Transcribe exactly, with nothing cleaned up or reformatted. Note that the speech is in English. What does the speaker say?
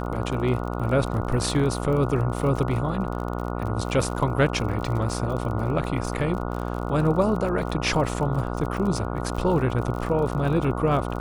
Gradually, I left my pursuers further and further behind, and I was just congratulating myself on my lucky escape when a well-directed shot from the cruiser exploded at the prow of my little craft,